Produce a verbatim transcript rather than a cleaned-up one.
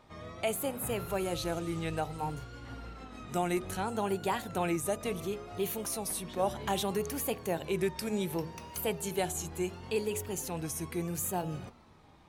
S N C F Voyageurs Ligne Normande. Dans les trains, dans les gares, dans les ateliers, les fonctions support, agents de tout secteur et de tout niveau. Cette diversité est l'expression de ce que nous sommes.